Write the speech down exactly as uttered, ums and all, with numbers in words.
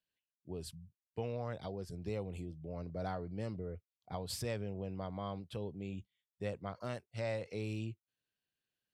was born. I wasn't there when he was born, but I remember I was seven when my mom told me that my aunt had a